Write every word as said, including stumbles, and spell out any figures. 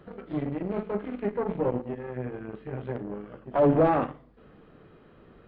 I no escolti què com vol, si ens heu... Au, va!